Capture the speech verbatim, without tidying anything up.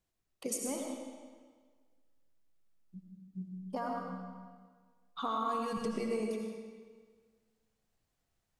किसमें? क्या? हाँ, युद्ध भी देख।